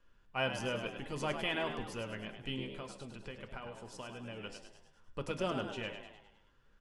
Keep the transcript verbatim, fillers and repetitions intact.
I observe it because I can't help observing it, being accustomed to take a powerful sight unnoticed. But I don't object.